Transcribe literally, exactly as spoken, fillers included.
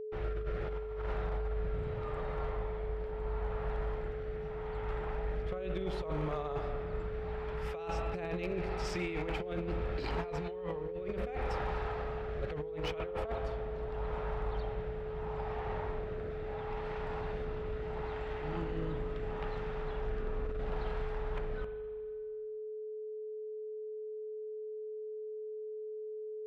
Try to do some uh, fast panning to see which one has more of a rolling effect, like a rolling shutter effect. Mm.